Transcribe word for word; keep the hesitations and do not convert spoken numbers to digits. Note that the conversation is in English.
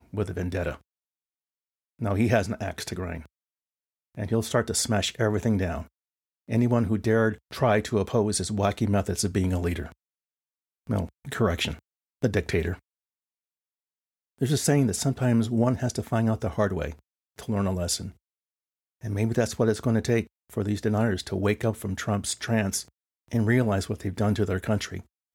with a vendetta. Now he has an axe to grind, and he'll start to smash everything down. Anyone who dared try to oppose his wacky methods of being a leader. No, correction, the dictator. There's a saying that sometimes one has to find out the hard way to learn a lesson. And maybe that's what it's going to take for these deniers to wake up from Trump's trance and realize what they've done to their country